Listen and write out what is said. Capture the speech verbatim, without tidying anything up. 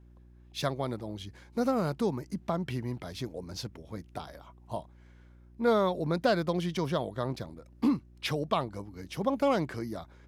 相关的东西。那当然对我们一般平民百姓我们是不会带啦、哦、那我们带的东西就像我刚刚讲的球棒可不可以？球棒当然可以啊，